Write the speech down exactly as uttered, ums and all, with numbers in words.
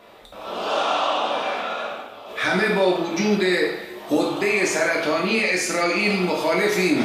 همه با وجود غده سرطانی اسرائیل مخالفیم.